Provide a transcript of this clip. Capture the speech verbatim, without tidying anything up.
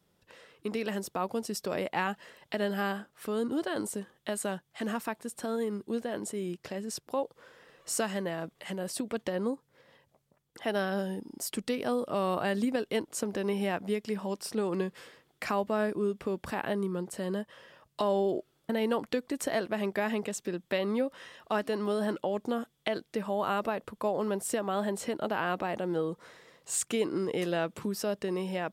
En del af hans baggrundshistorie er, at han har fået en uddannelse. Altså, han har faktisk taget en uddannelse i klassisk sprog, så han er, han er super dannet. Han har studeret og er alligevel endt som denne her virkelig hårdtslående cowboy ude på prærien i Montana. Og han er enormt dygtig til alt, hvad han gør. Han kan spille banjo, og af den måde, han ordner alt det hårde arbejde på gården. Man ser meget af hans hænder, der arbejder med skind eller pusser denne her